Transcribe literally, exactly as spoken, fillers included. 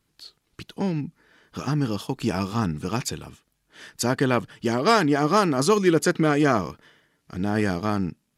פתאום ראה מרחוק יערן ורץ אליו. צעק אליו, יערן, יערן, עזור לי לצאת מהיער. ענה יערן,